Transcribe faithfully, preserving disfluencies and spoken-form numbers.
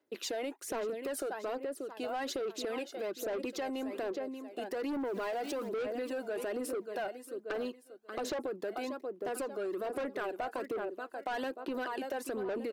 शैक्षणिक साहित्य सोदपाक किंवा शैक्षणिक वेबसायटीच्या निमतान इतरही मोबायलाच्यो वेगवेगळ्यो गजाली सोदतात आणि अशा पद्धतीन ताचो गैरवापर टाळपा खातीर पालक किंवा इतर संबंधित